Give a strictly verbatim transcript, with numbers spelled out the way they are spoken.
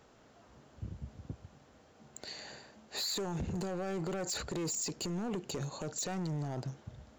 все давай играть в крестики нолики хотя не надо